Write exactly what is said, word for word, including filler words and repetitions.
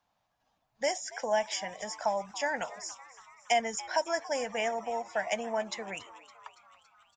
This collection is called "Journals" and is publicly available for anyone to read.